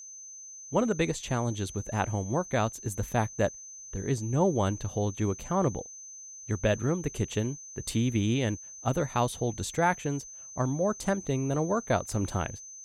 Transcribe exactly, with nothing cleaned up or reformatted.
One of the biggest challenges with at-home workouts is the fact that there is no one to hold you accountable. Your bedroom, the kitchen, the T V, and other household distractions are more tempting than a workout sometimes,